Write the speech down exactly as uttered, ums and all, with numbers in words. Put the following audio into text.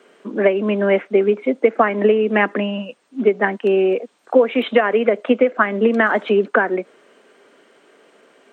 ਰਹੀ ਮੈਨੂੰ ਇਸ ਦੇ ਵਿੱਚ, ਤੇ ਫਾਈਨਲੀ ਮੈਂ ਆਪਣੀ ਜਿੱਦਾਂ ਕਿ ਕੋਸ਼ਿਸ਼ ਜਾਰੀ ਰੱਖੀ ਤੇ ਫਾਈਨਲੀ ਮੈਂ ਅਚੀਵ ਕਰ ਲਈ।